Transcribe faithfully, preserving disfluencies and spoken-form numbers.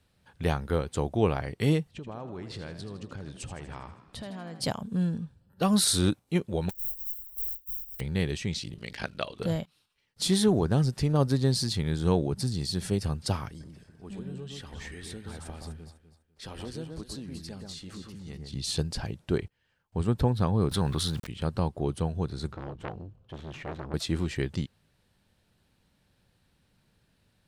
两个走过来，哎，就把他围起来之后就开始踹他，踹他的脚。嗯，当时因为我们群内的讯息里面看到的，对，其实我当时听到这件事情的时候，我自己是非常诧异的。我觉得说小学生还发生，小学生不至于这样欺负低年级生才对。我说通常会有这种都是比较到国中或者是高中，就是学长会欺负学弟。